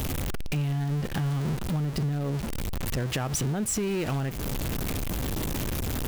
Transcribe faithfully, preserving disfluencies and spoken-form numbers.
and um, wanted to know if there are jobs in Muncie. I wanted